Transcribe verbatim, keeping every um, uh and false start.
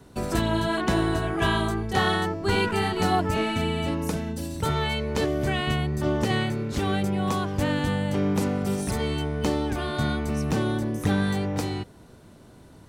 Turn around and wiggle your hips. Find a friend and join your hands. Swing your arms from side to